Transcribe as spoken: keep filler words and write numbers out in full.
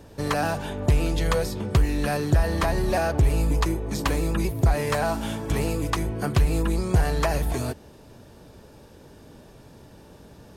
La, dangerous, ooh la la la la. Playing with you is playing with fire. Playing with you, I'm playing with my life, yo.